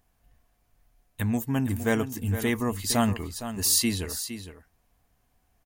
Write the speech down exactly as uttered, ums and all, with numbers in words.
A movement developed in favor of his uncle, the Caesar.